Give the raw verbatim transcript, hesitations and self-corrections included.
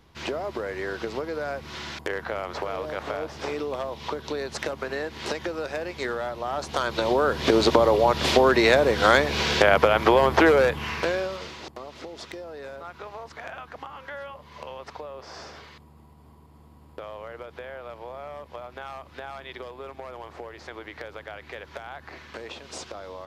job right here, because look at that. Here it comes. Wow, look how fast. Needle, how quickly it's coming in. Think of the heading you were at last time that worked. It was about a one forty heading, right? Yeah, but I'm blowing through it. Yeah, not full scale yet. Not go full scale. Come on, girl. Oh, it's close. So right about there, level out. Well, now now I need to go a little more than one forty simply because I got to get it back. Patience, Skywalker.